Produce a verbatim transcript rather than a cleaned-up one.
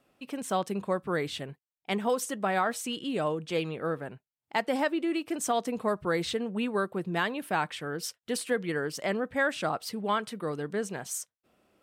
Consulting Corporation and hosted by our C E O, Jamie Irvin. At the Heavy Duty Consulting Corporation, we work with manufacturers, distributors, and repair shops who want to grow their business.